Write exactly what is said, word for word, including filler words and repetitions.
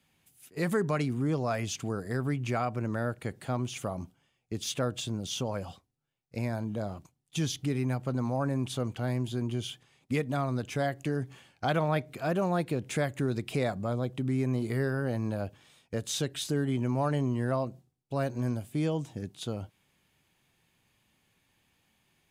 everybody realized where every job in America comes from, it starts in the soil. And uh, just getting up in the morning sometimes and just getting out on the tractor. I don't like I don't like a tractor or the cab. I like to be in the air, and uh, at six thirty in the morning and you're out planting in the field. It's uh,